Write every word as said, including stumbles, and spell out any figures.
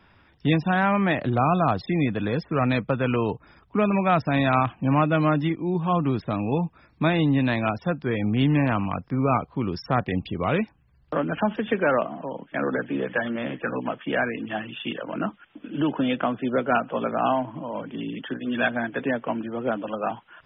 ရင်ဆိုင်ရမယ့်အလားအလာရှိနေတယ်လဲဆိုတာနဲ့ပတ်သက်လို့ကုလသမဂ္ဂဆိုင်ရာမြန်မာသံအမတ်ကြီးဦးဟောက်ဒိုဆွမ်းကိုမအင်ကြင်းနိုင်ကဆက်သွယ်မေးမြန်းရမှာသူကအခုလိုစတင်ဖြေပါတယ်။၂၀၁၈ကတော့ဟိုကျွန်တော်တို့လည်းသိတဲ့အတိုင်းပဲကျွန်တော်တို့မှဖိအားတွေအများကြီးရှိတာပေါ့နော်။လူခွင့်ရေးကောင်စီဘက်ကတော့၎င်းဟိုဒီထူးထူးညီလာခံတတိယကော်မတီဘက်ကတော့၎င်း